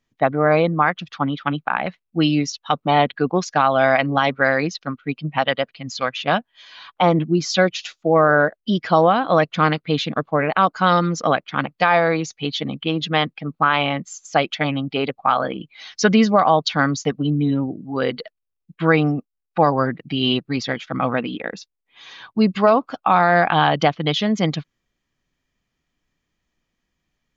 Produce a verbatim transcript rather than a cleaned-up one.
February and March of twenty twenty-five. We used PubMed, Google Scholar, and libraries from pre-competitive consortia. And we searched for E C O A, electronic patient-reported outcomes, electronic diaries, patient engagement, compliance, site training, data quality. So these were all terms that we knew would bring forward the research from over the years. We broke our uh, definitions into